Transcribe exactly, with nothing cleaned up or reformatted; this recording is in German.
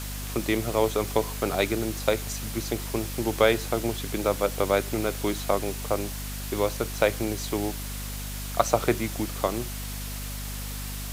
von dem heraus einfach meinen eigenen Zeichenstil ein bisschen gefunden, wobei ich sagen muss, ich bin da bei weitem noch nicht, wo ich sagen kann, ich weiß nicht, Zeichnen ist so eine Sache, die ich gut kann.